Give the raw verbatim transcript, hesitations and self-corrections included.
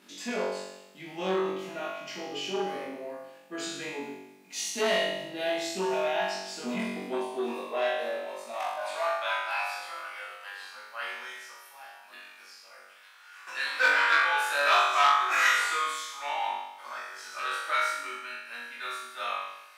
tilt. You literally cannot control the shoulder anymore versus being able to extend, and now you still have access. So mm-hmm. One's pulling the flat and one's not. That's right. Back last is running over the pictures like, why are you laying so flat? When did this start? They won't set up properly. It's so strong. Like, this is on his pressing movement, and he doesn't uh,